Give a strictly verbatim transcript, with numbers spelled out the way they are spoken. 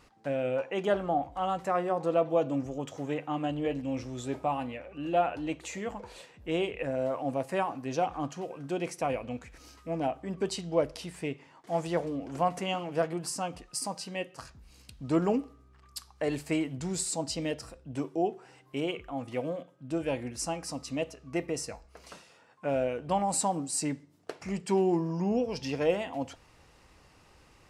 Euh, également, à l'intérieur de la boîte, donc vous retrouvez un manuel dont je vous épargne la lecture et euh, on va faire déjà un tour de l'extérieur. Donc, on a une petite boîte qui fait environ vingt et un virgule cinq centimètres de long. Elle fait douze centimètres de haut et environ deux virgule cinq centimètres d'épaisseur. Euh, dans l'ensemble, c'est plutôt lourd, je dirais. En tout